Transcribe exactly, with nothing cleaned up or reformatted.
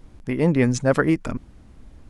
The Indians never eat them.